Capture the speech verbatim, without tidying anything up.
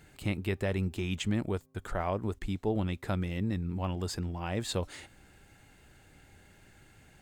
can't get that engagement with the crowd, with people when they come in and want to listen live. So